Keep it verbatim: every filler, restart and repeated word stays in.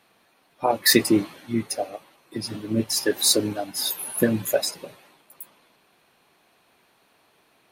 Park City, Utah is in the midst of Sundance Film Festival.